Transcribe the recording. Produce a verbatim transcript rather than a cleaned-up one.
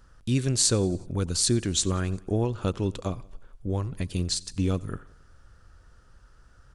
Even so were the suitors lying all huddled up, one against the other.